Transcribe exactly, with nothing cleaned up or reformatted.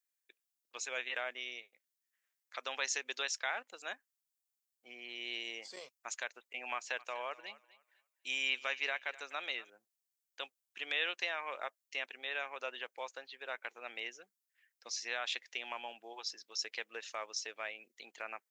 você vai virar ali... Cada um vai receber duas cartas, né? E Sim. as cartas têm uma certa, uma certa ordem, ordem e vai virar cartas na mesa. Então, primeiro tem a, a, tem a primeira rodada de aposta antes de virar a carta na mesa. Então, se você acha que tem uma mão boa, se você quer blefar, você vai entrar na,